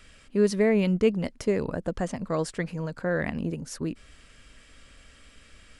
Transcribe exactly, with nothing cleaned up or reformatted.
He was very indignant, too, at the peasant girls drinking liqueur and eating sweets.